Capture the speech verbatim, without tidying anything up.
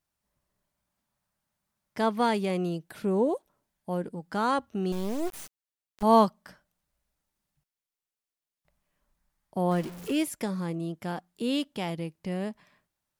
Kawa यानी crow और ukap means hawk। और इस कहानी का एक कैरेक्टर